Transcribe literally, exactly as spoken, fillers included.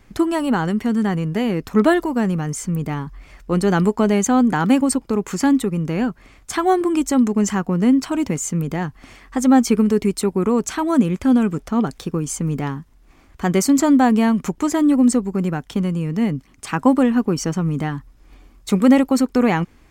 통량이 많은 편은 아닌데 돌발 구간이 많습니다. 먼저 남부권에선 남해고속도로 부산 쪽인데요. 창원 분기점 부근 사고는 처리됐습니다. 하지만 지금도 뒤쪽으로 창원 일 터널부터 막히고 있습니다. 반대 순천 방향 북부산 요금소 부근이 막히는 이유는 작업을 하고 있어서입니다. 중부내륙고속도로 양